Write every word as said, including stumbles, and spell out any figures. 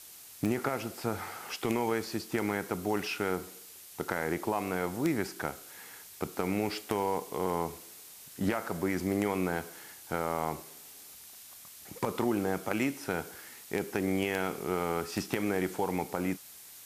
Мне кажется, что новая система — это больше такая рекламная вывеска, потому что э, якобы измененная э, патрульная полиция — это не э, системная реформа полиции.